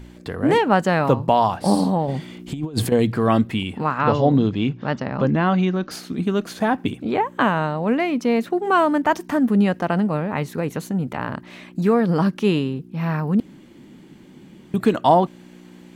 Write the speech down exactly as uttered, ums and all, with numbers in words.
Right? 네, 맞아요. The boss. Oh. He was very grumpy wow. the whole movie. 맞아요. But now he looks he looks happy. Yeah. 원래 이제 속마음은 따뜻한 분이었다라는 걸 알 수가 있었습니다. You're lucky. 야, 운이 You can all